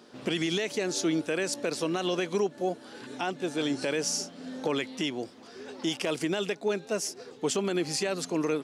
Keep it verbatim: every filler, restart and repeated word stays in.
Privilegian su interés personal o de grupo antes del interés colectivo y que al final de cuentas pues son beneficiados con